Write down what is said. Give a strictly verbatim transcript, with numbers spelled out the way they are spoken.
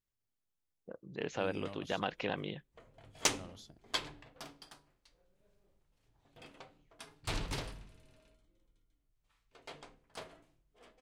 Debes saberlo No tú lo ya sé, más que la mía. no lo sé.